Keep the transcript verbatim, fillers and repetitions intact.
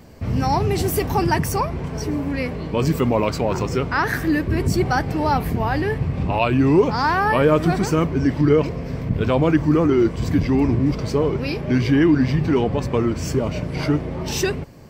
Non, mais je sais prendre l'accent, si vous voulez. Vas-y, fais-moi l'accent alsacien. Ach, le petit bateau à voile. Aïe, ah, il y a un truc tout simple, les couleurs. Généralement, les couleurs, le, tout ce qui est jaune, rouge, tout ça, oui. Le G ou le J, tu le remplaces par le C H. Che. Che.